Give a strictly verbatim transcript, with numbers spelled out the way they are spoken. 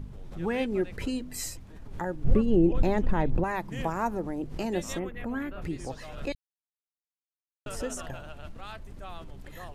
when your peeps are being anti-black, bothering innocent black people. It's Cisco.